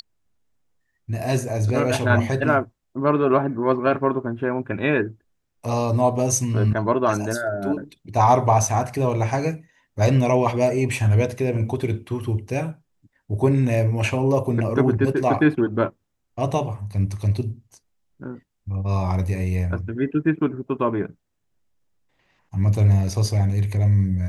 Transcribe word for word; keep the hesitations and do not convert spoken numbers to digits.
نقزقز بقى يا باشا احنا براحتنا. عندنا برضه الواحد وهو صغير برضه كان شاي ممكن ايه. اه نقعد بقى اصلا كان برضه نقزقز في عندنا. التوت بتاع اربع ساعات كده ولا حاجه. بعدين نروح بقى ايه بشنبات كده من كتر التوت وبتاع. وكنا ما شاء الله كنا كنت قرود كنت توت بنطلع. اسود بقى. اه طبعا كان كان توت. اه على دي بس ايام. في توت اسود وفي توت ابيض. عامة يا صاصة يعني ايه الكلام.